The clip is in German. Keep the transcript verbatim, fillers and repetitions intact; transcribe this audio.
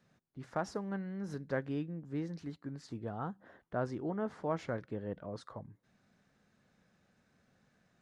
Die Fassungen sind dagegen wesentlich günstiger, da sie ohne Vorschaltgerät auskommen.